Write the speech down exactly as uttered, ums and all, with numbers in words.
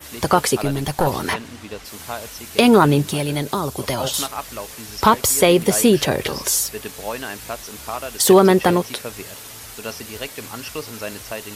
kaksikymmentäkolme. Englanninkielinen alkuteos. Pup Save the Sea Turtles. Suomentanut